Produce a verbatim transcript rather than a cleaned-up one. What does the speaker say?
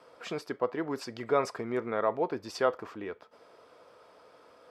В сущности, потребуется гигантская мирная работа десятков лет.